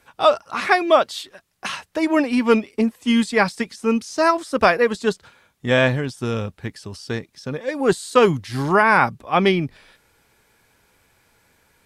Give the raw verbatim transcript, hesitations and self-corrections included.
Uh, how much they weren't even enthusiastic themselves about it. It was just, yeah, here's the Pixel six. And it, it was so drab. I mean,